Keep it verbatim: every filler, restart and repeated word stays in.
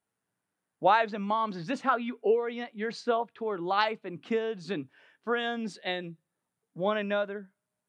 Wives and moms, is this how you orient yourself toward life and kids and friends and one another?